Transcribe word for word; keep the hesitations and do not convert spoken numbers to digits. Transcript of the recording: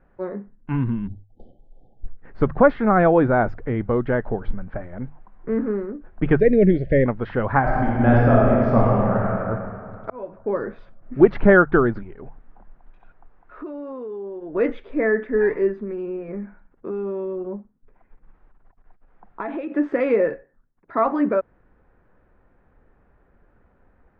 Mm-hmm. So the question I always ask a BoJack Horseman fan, mm-hmm. because anyone who's a fan of the show has to be messed up in some way or another. Oh, of course. Which character is you? Ooh, which character is me? Ooh. I hate to say it. Probably both.